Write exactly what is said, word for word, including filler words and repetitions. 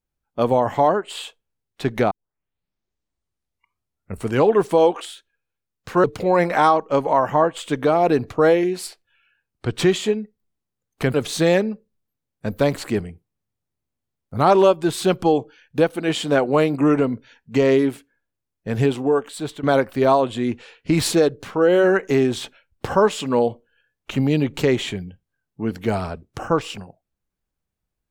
of our hearts to God. And for the older folks, pouring out of our hearts to God in praise, petition, confession of sin, and thanksgiving. And I love this simple definition that Wayne Grudem gave in his work, Systematic Theology. He said, prayer is personal communication with God. Personal.